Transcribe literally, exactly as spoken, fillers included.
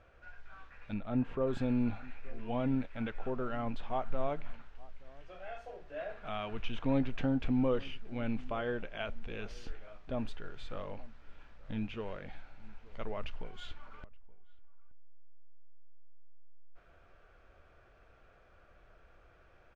an unfrozen one and a quarter ounce hot dog, uh, which is going to turn to mush when fired at this dumpster. So enjoy. Gotta watch close.